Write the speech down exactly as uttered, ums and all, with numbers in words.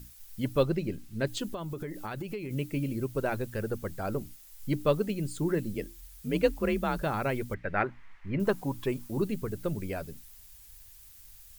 இப்பகுதியில் நச்சுப் பாம்புகள் அதிக எண்ணிக்கையில் இருப்பதாக கருதப்பட்டாலும், இப்பகுதியின் சூழலியல் மிகக் குறைவாக ஆராயப்பட்டதால் இந்தக் கூற்றை உறுதிப்படுத்த முடியாது.